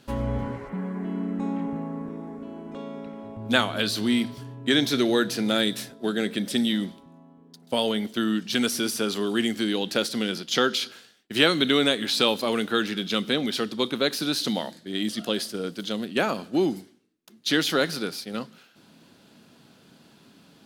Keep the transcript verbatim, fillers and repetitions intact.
Now, as we get into the word tonight, we're going to continue following through Genesis as we're reading through the Old Testament as a church. If you haven't been doing that yourself, I would encourage you to jump in. We start the book of Exodus tomorrow. Be an easy place to, to jump in. Yeah, woo. Cheers for Exodus, you know.